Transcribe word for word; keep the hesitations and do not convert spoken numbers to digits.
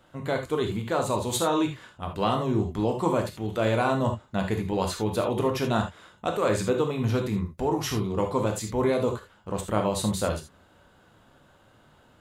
ktorých vykázal zo sály a plánujú blokovať pult aj ráno, na kedy bola schôdza odročená, a to aj s vedomím, že tým porušujú rokovací poriadok. Rozprával som sa s